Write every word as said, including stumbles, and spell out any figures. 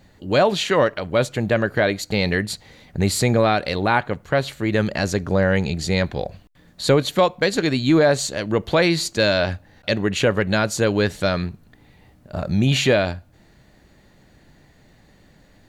well short of Western democratic standards, and they single out a lack of press freedom as a glaring example. So it's felt basically the U S replaced uh, Eduard Shevardnadze with um, uh, Misha